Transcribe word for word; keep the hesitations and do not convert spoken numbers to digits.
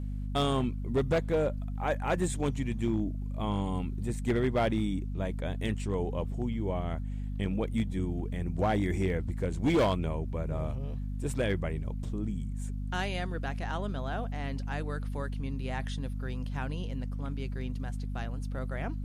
Um, Rebecca, I, I just want you to do, um, just give everybody like an intro of who you are and what you do and why you're here, because we all know, but uh, mm-hmm. just let everybody know, please. I am Rebecca Alamillo, and I work for Community Action of Greene County in the Columbia Green Domestic Violence Program.